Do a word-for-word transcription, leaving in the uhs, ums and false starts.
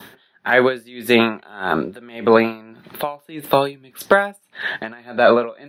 I was using um, the Maybelline Falsies Volume Express, and I had that little